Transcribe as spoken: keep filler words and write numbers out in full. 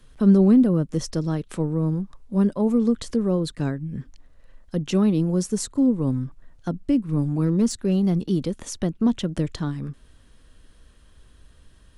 From the window of this delightful room, one overlooked the rose garden. Adjoining was the schoolroom, a big room where Miss Green and Edith spent much of their time.